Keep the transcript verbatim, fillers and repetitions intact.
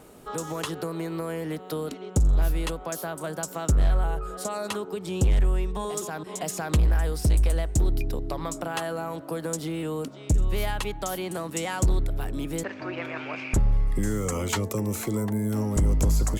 Meu bonde dominou ele todo, lá virou porta-voz da favela. Só ando com dinheiro em bolso. Essa, essa mina eu sei que ela é puta, então toma pra ela um cordão de ouro. Vê a vitória e não vê a luta, vai me ver. Tu e a minha moça. Yeah, já tá no filé mignon e eu tô seco.